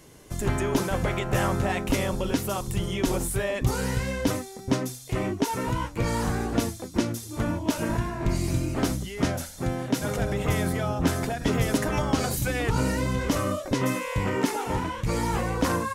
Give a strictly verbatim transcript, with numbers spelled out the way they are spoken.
To do, now break it down, Pat Campbell, it's up to you. I said, yeah, now clap your hands, y'all, clap your hands, come on, I said.